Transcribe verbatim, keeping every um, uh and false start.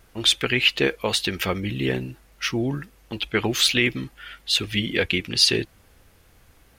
Erfahrungsberichte aus dem Familien-, Schul- und Berufsleben sowie Ergebnisse